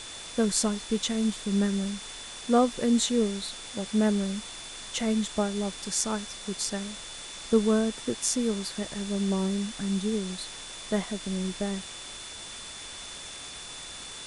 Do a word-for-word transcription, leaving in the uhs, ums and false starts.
though sight be changed from memory, love ensures what memory, changed by love to sight, would say, the word that seals for ever mine and yours their heavenly bed.